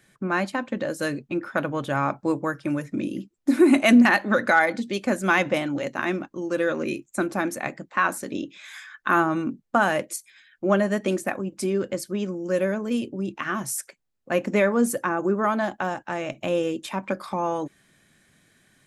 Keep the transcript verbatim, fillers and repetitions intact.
My chapter does an incredible job with working with me in that regard, just because my bandwidth, I'm literally sometimes at capacity. Um, but one of the things that we do is we literally, we ask, like there was, uh, we were on a, a, a chapter call